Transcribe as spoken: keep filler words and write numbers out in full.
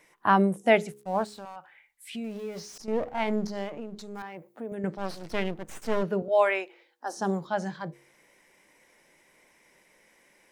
I'm thirty-four, so a few years still, and uh, into my premenopausal journey, but still the worry as someone who hasn't had